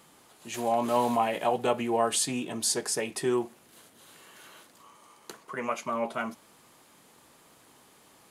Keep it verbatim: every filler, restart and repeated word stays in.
As you all know, my L W R C M six A two, pretty much my all-time